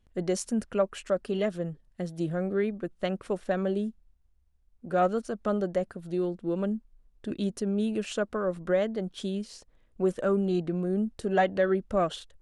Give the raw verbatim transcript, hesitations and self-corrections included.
A distant clock struck eleven as the hungry but thankful family gathered upon the deck of the Old Woman to eat a meager supper of bread and cheese with only the moon to light their repast.